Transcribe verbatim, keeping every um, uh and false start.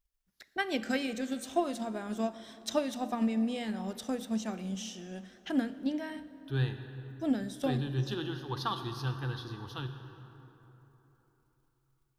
那你可以就是凑一凑，比方说凑一凑方便面，然后凑一凑小零食，他能应该对不能送。对对对，这个就是我上学期上干的事情。我上学